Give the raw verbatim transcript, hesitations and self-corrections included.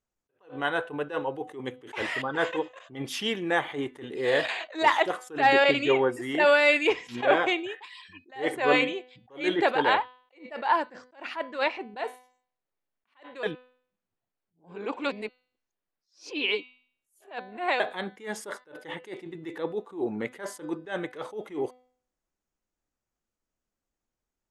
طيب معناته ما دام أبوكِ وأمِك بيخلفوا، معناته بنشيل ناحية الإيه، لأ الشخص اللي بدِّك ثواني، تتجوزيه، ثواني، لأ ثواني، لأ هيك ضل ثواني، ضل أنت لِك بقى ثلاثة. أنت بقى هتختار حد واحد بس، حد حلو. شيعي سبناها لأ أنتِ هسه اخترتِ حكيتِ بدِّك أبوكِ وأمِك، هسه قدّامِك أخوكِ وأختك.